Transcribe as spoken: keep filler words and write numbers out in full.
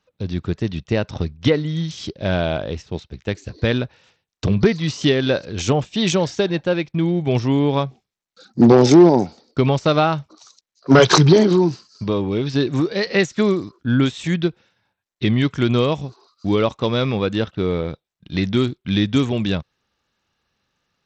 du côté du théâtre Galie. Euh, et son spectacle s'appelle Tomber du ciel. Jean-Philippe Janssen est avec nous. Bonjour. Bonjour. Comment ça va? Bah, très bien, et vous? Bah ouais, vous êtes, vous, est-ce que le Sud est mieux que le Nord? Ou alors quand même, on va dire que les deux, les deux vont bien?